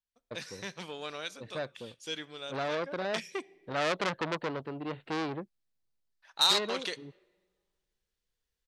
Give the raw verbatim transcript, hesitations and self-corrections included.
Exacto, Pues bueno, eso entonces exacto. sería una La larga. otra, la otra es como que no tendrías que ir, Ah, pero porque, sí,